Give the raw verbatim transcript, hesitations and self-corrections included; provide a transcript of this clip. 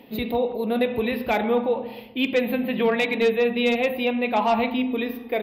हो उन्होंने पुलिस कर्मियों को ई पेंशन से जोड़ने के निर्देश दिए हैं। सीएम ने कहा है कि पुलिस